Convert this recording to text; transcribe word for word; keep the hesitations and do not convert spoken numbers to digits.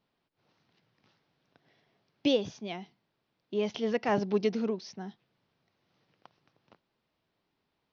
Песня «Если заказ будет грустно».